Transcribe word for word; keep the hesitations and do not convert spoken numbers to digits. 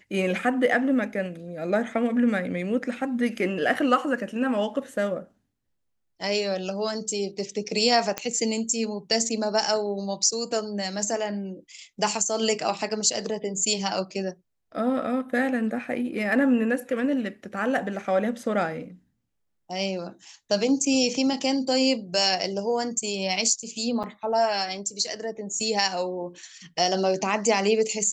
يعني لحد قبل ما كان، يعني الله يرحمه، قبل ما ما يموت، لحد كان لاخر لحظه كانت لنا مواقف سوا. ايوه، اللي هو انت بتفتكريها فتحسي ان انت مبتسمة بقى ومبسوطة ان مثلا ده حصل لك او حاجة مش قادرة تنسيها او كده. اه اه فعلا ده حقيقي. يعني انا من الناس كمان اللي بتتعلق باللي حواليها بسرعه يعني. ايوه. طب انت في مكان طيب آه، اللي هو انت عشتي فيه مرحلة انت مش قادرة تنسيها او آه، لما بتعدي عليه بتحسي